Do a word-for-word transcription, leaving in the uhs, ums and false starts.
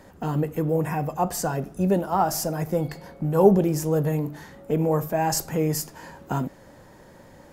Um, it won't have upside, even us, and I think nobody's living a more fast-paced, um,